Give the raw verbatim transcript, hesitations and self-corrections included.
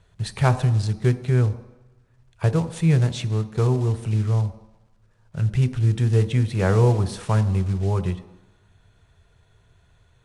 Miss Catherine is a good girl. I don't fear that she will go wilfully wrong, and people who do their duty are always finally rewarded.